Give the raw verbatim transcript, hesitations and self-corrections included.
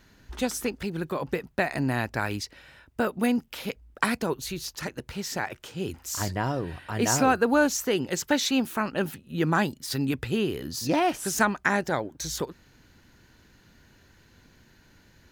just think people have got a bit better nowadays. But when ki- adults used to take the piss out of kids. I know, I know. It's like the worst thing, especially in front of your mates and your peers. Yes. For some adult to sort of